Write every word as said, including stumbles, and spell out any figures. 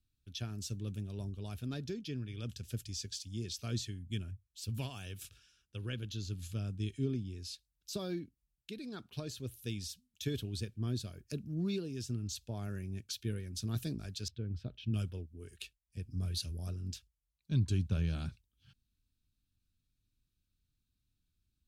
a chance of living a longer life. And they do generally live to fifty, sixty years, those who, you know, survive the ravages of uh, their early years. So getting up close with these turtles at Mozo, it really is an inspiring experience. And I think they're just doing such noble work at Mozo Island. Indeed they are.